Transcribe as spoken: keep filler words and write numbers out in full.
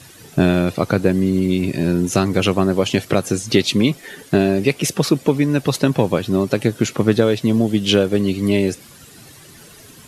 w Akademii zaangażowane właśnie w pracę z dziećmi, w jaki sposób powinny postępować? No tak jak już powiedziałeś, nie mówić, że wynik nie jest